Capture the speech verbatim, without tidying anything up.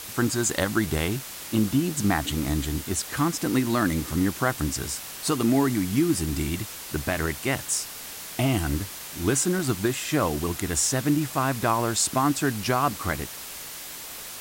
Preferences every day? Indeed's matching engine is constantly learning from your preferences, so the more you use Indeed, the better it gets. And listeners of this show will get a seventy-five dollars sponsored job credit